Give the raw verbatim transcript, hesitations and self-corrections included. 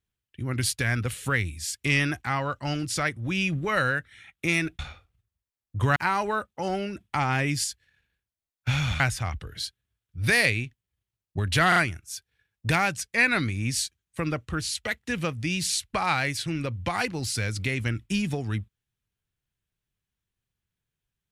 Do you understand the phrase? In our own sight, we were in our own eyes grasshoppers. They were giants, God's enemies, from the perspective of these spies whom the Bible says gave an evil report.